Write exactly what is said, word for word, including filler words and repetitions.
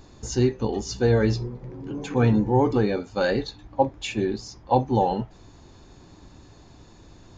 Sepals varies between broadly ovate, obtuse, oblong.